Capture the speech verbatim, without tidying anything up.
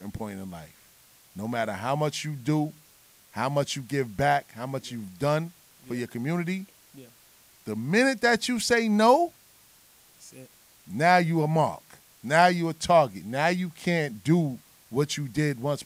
certain point in life. No matter how much you do, how much you give back, how much you've done for yeah. your community, yeah. the minute that you say no, that's it. Now you a mark. Now you a target. Now you can't do what you did once